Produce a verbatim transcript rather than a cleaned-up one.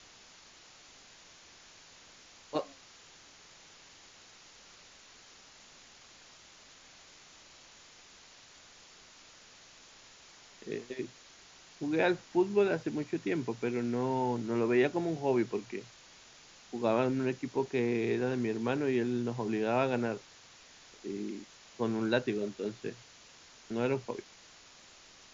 O- eh, Jugué al fútbol hace mucho tiempo, pero no, no lo veía como un hobby porque jugaba en un equipo que era de mi hermano y él nos obligaba a ganar y con un látigo, entonces no era un hobby.